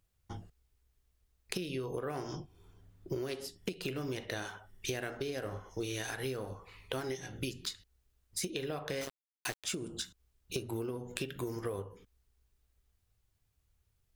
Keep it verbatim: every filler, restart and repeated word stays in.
Ki yo rom ngwec pi kilomita pyerabiro wiye aryo tone abic ci iloke acuc igulu Kitgum Road.